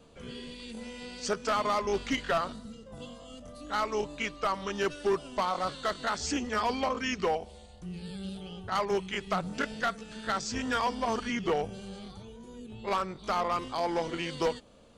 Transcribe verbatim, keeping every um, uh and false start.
Secara logika, kalau kita menyebut para kekasihnya Allah ridho, kalau kita dekat kekasihnya Allah ridho, lantaran Allah ridho